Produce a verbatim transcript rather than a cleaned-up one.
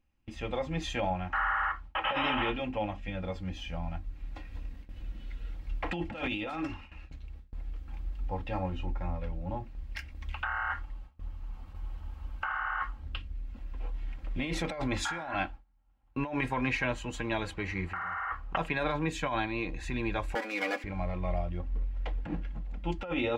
inizio trasmissione e l'invio di un tono a fine trasmissione. Tuttavia, portiamoli sul canale uno, l'inizio trasmissione non mi fornisce nessun segnale specifico, la fine trasmissione mi si limita a fornire la firma della radio. Tuttavia